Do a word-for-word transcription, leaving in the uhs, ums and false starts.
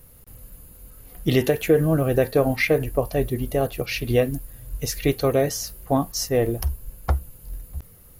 Il est actuellement le rédacteur en chef du portail de littérature chilienne Escritores point c l.